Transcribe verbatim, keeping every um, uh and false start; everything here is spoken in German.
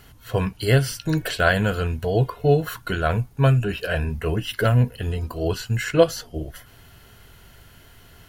Vom ersten kleineren Burghof gelangt man durch einen Durchgang in den großen Schlosshof.